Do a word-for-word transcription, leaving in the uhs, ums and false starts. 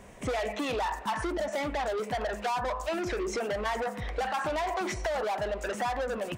Se alquila, así presenta Revista Mercado en su edición de mayo la fascinante historia del empresario dominicano